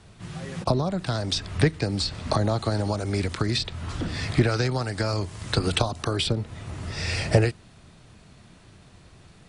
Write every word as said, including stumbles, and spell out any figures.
A lot of times, victims are not going to want to meet a priest. You know, they want to go to the top person. And it